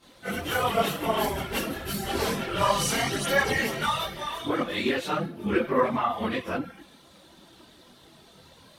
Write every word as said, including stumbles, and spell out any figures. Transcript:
Bueno, egia esan, gure programa honetan